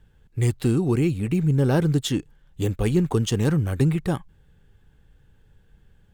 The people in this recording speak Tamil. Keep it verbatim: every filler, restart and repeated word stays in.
நேத்து ஒரே இடி மின்னலா இருந்துச்சு, என் பையன் கொஞ்ச நேரம் நடுங்கிட்டான்.